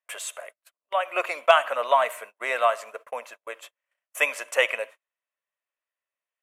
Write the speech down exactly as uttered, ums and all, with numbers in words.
retrospect, like looking back on a life and realizing the point at which things had taken a